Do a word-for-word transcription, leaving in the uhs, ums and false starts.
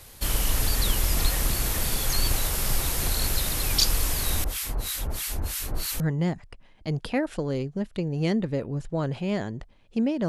her neck, and carefully lifting the end of it with one hand, he made a